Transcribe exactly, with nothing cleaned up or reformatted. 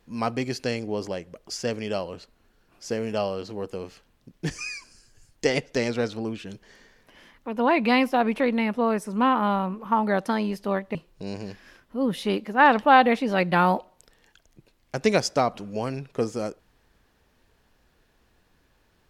my biggest thing was like seventy dollars. seventy dollars worth of Dance Dance Revolution. But the way GameStop be treating their employees, because my um, homegirl Tanya used to work there. Mm-hmm. Oh, shit. Because I had applied there. She's like, don't. I think I stopped one because I,